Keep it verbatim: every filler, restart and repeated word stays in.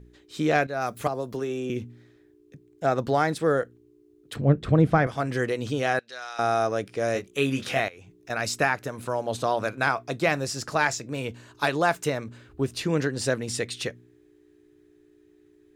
He had uh, probably uh, the blinds were twenty-five hundred, and he had uh, like uh, eighty K, and I stacked him for almost all of it. Now, again, this is classic me. I left him with two hundred seventy-six chip.